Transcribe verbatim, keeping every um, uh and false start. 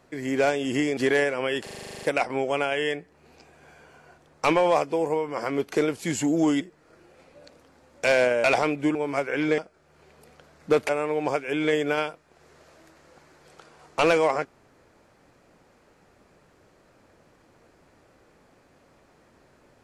hiiraan yihiin jireen ama ay ka dhex muuqanaayeen amaba hadduu rabo maxamed kan laftiisu u weyn alxamdulillah mahad celinaa dadkan anagu mahad celinaynaa annaga waxaan